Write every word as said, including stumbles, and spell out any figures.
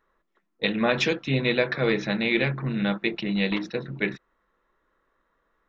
El macho tiene la cabeza negra con una pequeña lista superciliar.